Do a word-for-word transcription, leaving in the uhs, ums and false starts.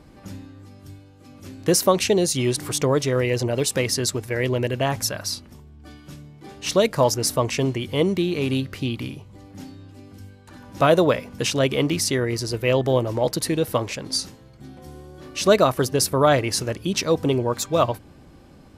This function is used for storage areas and other spaces with very limited access. Schlage calls this function the N D eighty P D. By the way, the Schlage N D series is available in a multitude of functions. Schlage offers this variety so that each opening works well